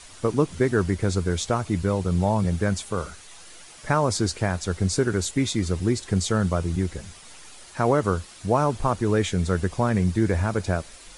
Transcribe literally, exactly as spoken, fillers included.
but look bigger because of their stocky build and long and dense fur. Pallas's cats are considered a species of least concern by the Yukon. However, wild populations are declining due to habitat